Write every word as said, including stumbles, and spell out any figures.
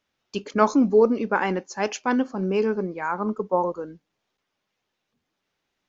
Die Knochen wurden über eine Zeitspanne von mehreren Jahren geborgen.